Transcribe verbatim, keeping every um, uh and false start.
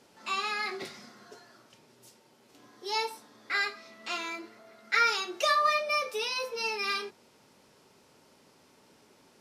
And yes, I am. I am going to Disneyland.